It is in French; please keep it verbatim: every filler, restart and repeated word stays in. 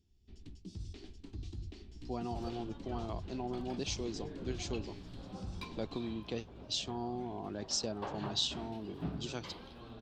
Pour énormément de points, énormément de choses, de choses. La communication, l'accès à l'information, le divertissement.